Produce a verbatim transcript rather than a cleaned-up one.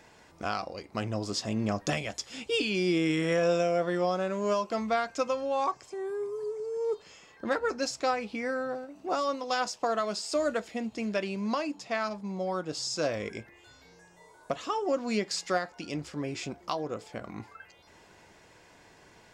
Ah, wait, my nose is hanging out, dang it! Hello everyone, and welcome back to the walkthrough! Remember this guy here? Well, in the last part I was sort of hinting that he might have more to say. But how would we extract the information out of him?